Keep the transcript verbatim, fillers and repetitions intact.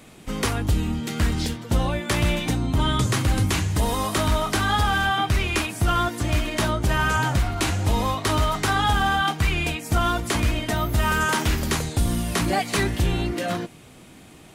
Let your